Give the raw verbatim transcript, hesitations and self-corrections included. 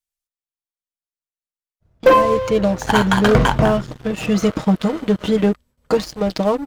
Il a été lancé le par Fusée Proton depuis le Cosmodrome